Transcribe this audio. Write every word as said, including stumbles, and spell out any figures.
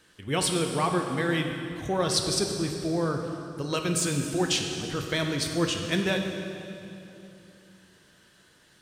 We also know that Robert married Cora specifically for the Levinson fortune, like her family's fortune, and that